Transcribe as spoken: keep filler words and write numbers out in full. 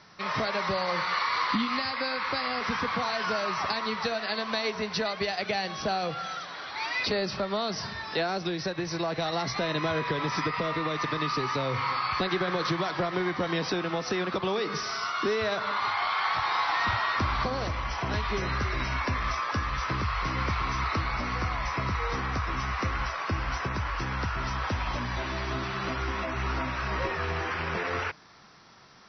Incredible. You never fail to surprise us, and you've done an amazing job yet again, so cheers from us. Yeah, as Louis said, this is like our last day in America, and this is the perfect way to finish it, so thank you very much. You're back for our movie premiere soon, and we'll see you in a couple of weeks. See ya. Oh, thank you.